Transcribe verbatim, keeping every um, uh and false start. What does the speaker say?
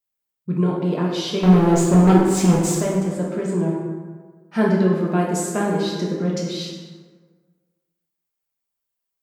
would not be as shaming as the months he had spent as a prisoner, handed over by the Spanish to the British.